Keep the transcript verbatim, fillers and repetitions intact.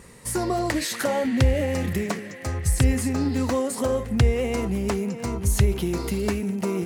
Самалышкан эрди сезимди козгоп менин секетимди